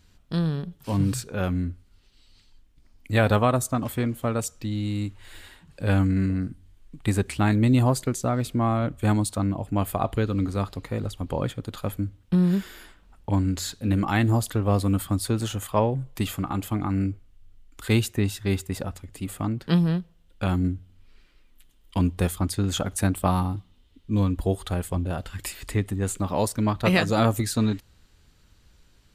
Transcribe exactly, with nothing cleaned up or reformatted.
Mhm. Und ähm, ja, da war das dann auf jeden Fall, dass die ähm, diese kleinen Mini-Hostels, sage ich mal, wir haben uns dann auch mal verabredet und gesagt, okay, lass mal bei euch heute treffen. Mhm. Und in dem einen Hostel war so eine französische Frau, die ich von Anfang an richtig, richtig attraktiv fand. Mhm. Ähm, und der französische Akzent war nur ein Bruchteil von der Attraktivität, die das noch ausgemacht hat. Ja. Also einfach wirklich so eine